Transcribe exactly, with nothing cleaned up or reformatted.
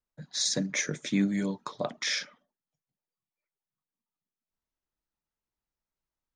Centrifugal clutch